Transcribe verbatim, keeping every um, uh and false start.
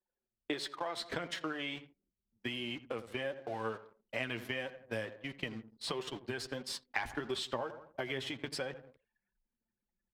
Is cross-country the event or an event that you can social distance after the start, I guess you could say?